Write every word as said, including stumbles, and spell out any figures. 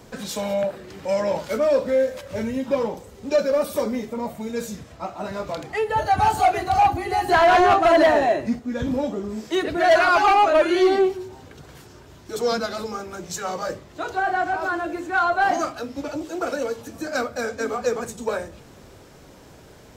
ti sọ ọ̀rọ̀ ẹ bá wò pé ẹnu yín gbọ́rọ̀ níjọ́ tẹ bá sọ mí tó bá fún ilé sí ara yá balẹ̀. níjọ́ tẹ bá sọ mí tó bá fún ilé sí ara yá balẹ̀. ìpìlẹ̀ ni mo wò pẹ̀lú yín. ìpìlẹ̀ ni mo wò pẹ̀lú yín. ṣé sọ wá dáká ló máa nagi síra báyìí. ṣé sọ wá dáká ló máa nagi síra báyìí. nígbà tí ẹ bá ti túbà yẹn